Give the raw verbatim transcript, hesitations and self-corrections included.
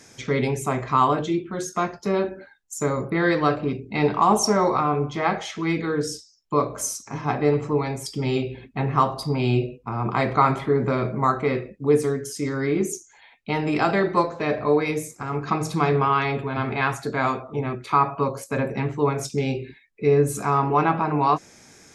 trading psychology perspective. So very lucky. And also um, Jack Schwager's books have influenced me and helped me. Um, I've gone through the Market Wizard series. And the other book that always um, comes to my mind when I'm asked about, you know, top books that have influenced me is um, One Up on Wall Street.